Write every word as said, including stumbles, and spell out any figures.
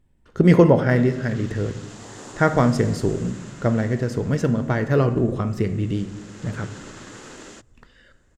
คือมีคนบอก high risk high return ถ้าความเสี่ยงสูงกำไรก็จะสูงไม่เสมอไปถ้าเราดูความเสี่ยงดีๆนะครับ